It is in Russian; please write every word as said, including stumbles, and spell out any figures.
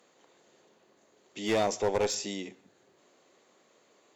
пьянство в россии